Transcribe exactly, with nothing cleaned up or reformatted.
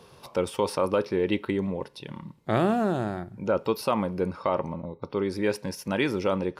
Соосоздатель Рика и Морти. А-а-а. Да, тот самый Дэн Хармон, который известный сценарист в жанре